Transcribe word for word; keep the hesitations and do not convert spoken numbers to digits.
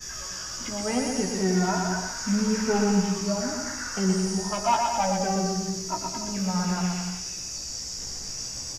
Joanne Pepera, Lee Hong Ji-young, and Muhammad Faisal Abdul Manaf.